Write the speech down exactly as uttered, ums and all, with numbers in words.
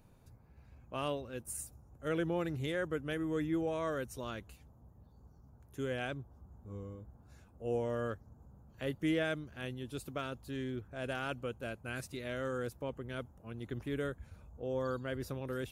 Well, it's early morning here, but maybe where you are it's like two A M uh, or eight P M and you're just about to head out, but that nasty error is popping up on your computer, or maybe some other issue.